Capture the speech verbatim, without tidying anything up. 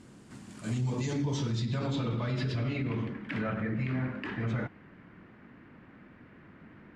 Al mismo tiempo, solicitamos a los países amigos de la Argentina que nos